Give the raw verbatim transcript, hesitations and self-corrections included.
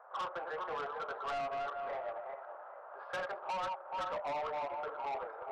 perpendicular to the ground you can. The second part is to always keep it moving.